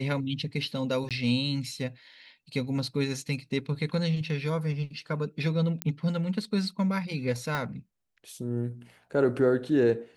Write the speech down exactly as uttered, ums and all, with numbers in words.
realmente a questão da urgência, que algumas coisas tem que ter, porque quando a gente é jovem, a gente acaba jogando, empurrando muitas coisas com a barriga, sabe? Sim. Cara, o pior que é.